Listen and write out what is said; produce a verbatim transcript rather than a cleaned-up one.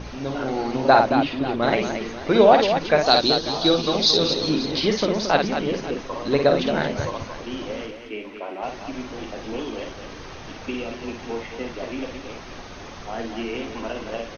não, não dá bicho e demais, foi ótimo ficar sabendo, porque eu não sei, disso eu não sabia mesmo. Legal demais.